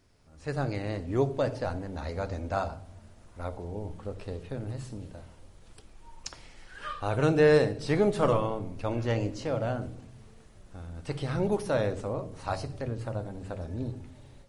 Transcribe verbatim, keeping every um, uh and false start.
세상에 유혹받지 않는 나이가 된다라고 그렇게 표현을 했습니다. 아, 그런데 지금처럼 경쟁이 치열한, 특히 한국 사회에서 사십 대를 살아가는 사람이